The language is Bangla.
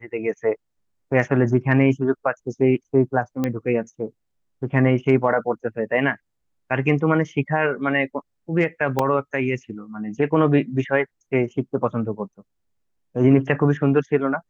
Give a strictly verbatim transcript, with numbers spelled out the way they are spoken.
দিতে গেছে। সে আসলে যেখানেই সুযোগ পাচ্ছে সেই সেই ক্লাসরুমে ঢুকে যাচ্ছে, সেখানেই সেই পড়া পড়তেছে, তাই না? তার কিন্তু মানে শিখার মানে কো- খুবই একটা বড় একটা ইয়ে ছিল, মানে যে কোনো বি- বিষয় সে শিখতে পছন্দ করতো। এই জিনিসটা খুবই সুন্দর ছিল না?